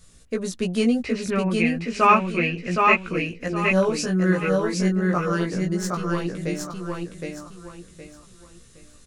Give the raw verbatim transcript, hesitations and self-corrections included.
It was beginning to, it was beginning to softly and softly, and the hills and the hills and behind it, misty white veil.